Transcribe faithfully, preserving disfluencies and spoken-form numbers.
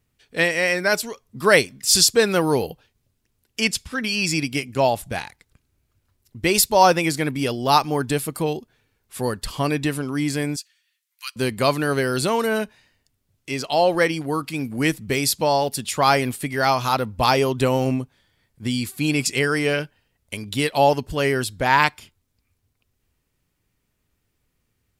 And, and that's great. Suspend the rule. It's pretty easy to get golf back. Baseball, I think, is going to be a lot more difficult for a ton of different reasons. But the governor of Arizona is already working with baseball to try and figure out how to biodome the Phoenix area and get all the players back.